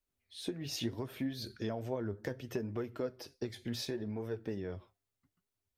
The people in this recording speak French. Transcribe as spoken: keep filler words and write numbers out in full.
Celui-ci refuse et envoie le capitaine Boycott expulser les mauvais payeurs.